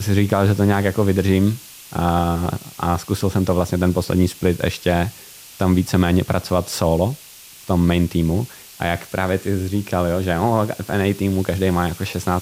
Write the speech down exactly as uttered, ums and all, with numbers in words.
si říkal, že to nějak jako vydržím a, a zkusil jsem to vlastně ten poslední split ještě tam víceméně pracovat solo v tom main týmu. A jak právě ty jsi říkal, jo, že no, v N A týmu každý má jako šestnáct